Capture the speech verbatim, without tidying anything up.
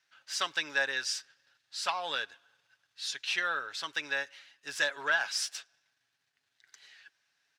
something that is solid, secure, something that is at rest.